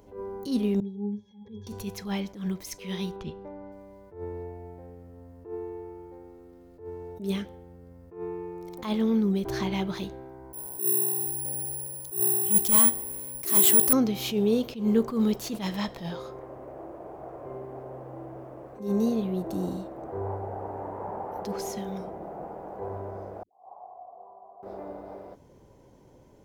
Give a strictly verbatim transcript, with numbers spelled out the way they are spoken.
illumine sa petite étoile dans l'obscurité. Bien, allons nous mettre à l'abri. Lucas crache autant de fumée qu'une locomotive à vapeur. Nini lui dit doucement: